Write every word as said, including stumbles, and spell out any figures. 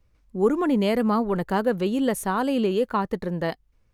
ஒரு மணி நேரமா உனக்காக வெயில்ல சாலையிலேயே காத்துட்டு இருந்தேன்.